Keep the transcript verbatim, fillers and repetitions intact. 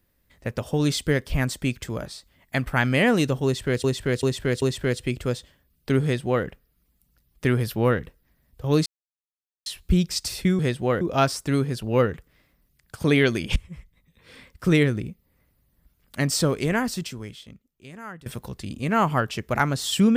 that the Holy Spirit can speak to us. And primarily the Holy Spirit, Holy Spirit, Holy Spirit, Holy Spirit speak to us through His Word. Through His Word. The Holy Spirit speaks to His Word, to us through His Word. Clearly. Clearly. And so in our situation, in our difficulty, in our hardship, but I'm assuming